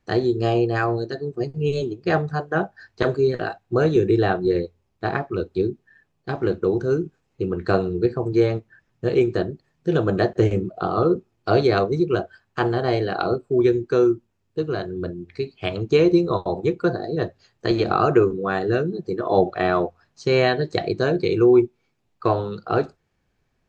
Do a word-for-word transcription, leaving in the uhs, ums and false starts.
tại vì ngày nào người ta cũng phải nghe những cái âm thanh đó, trong khi là mới vừa đi làm về đã áp lực dữ, áp lực đủ thứ, thì mình cần cái không gian nó yên tĩnh. Tức là mình đã tìm ở ở vào, ví dụ là anh ở đây là ở khu dân cư, tức là mình cái hạn chế tiếng ồn nhất có thể rồi, tại vì ở đường ngoài lớn thì nó ồn ào, xe nó chạy tới chạy lui. Còn ở